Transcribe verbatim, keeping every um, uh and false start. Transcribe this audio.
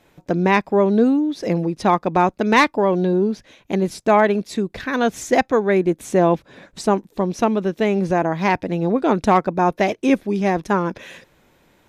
the macro news and we talk about the macro news, and it's starting to kind of separate itself some, from some of the things that are happening. And we're going to talk about that if we have time.